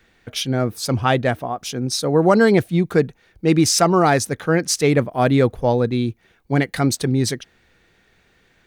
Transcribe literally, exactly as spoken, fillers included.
of some high-def options. So we're wondering if you could maybe summarize the current state of audio quality when it comes to music.